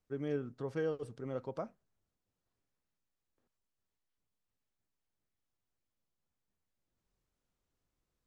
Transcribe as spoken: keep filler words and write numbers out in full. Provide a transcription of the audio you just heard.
primer trofeo, su primera copa.